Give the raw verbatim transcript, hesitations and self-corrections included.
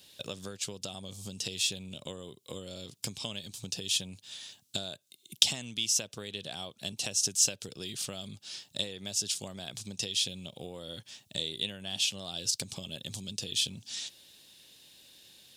a virtual D O M implementation or or a component implementation uh, can be separated out and tested separately from a message format implementation or a internationalized component implementation.